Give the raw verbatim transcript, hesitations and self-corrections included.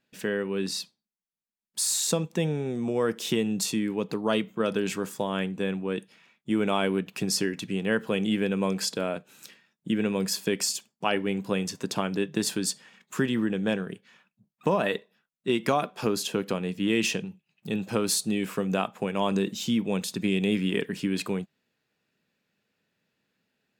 Fair was something more akin to what the Wright brothers were flying than what you and I would consider to be an airplane, even amongst uh, even amongst fixed bi-wing planes at the time. That this was pretty rudimentary, but it got Post hooked on aviation, and Post knew from that point on that he wanted to be an aviator. He was going